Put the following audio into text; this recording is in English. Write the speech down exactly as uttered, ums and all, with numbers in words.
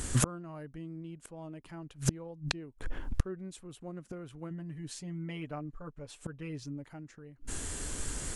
Verneuil being needful on account of the old duke, Prudence was one of those women who seem made on purpose for days in the country.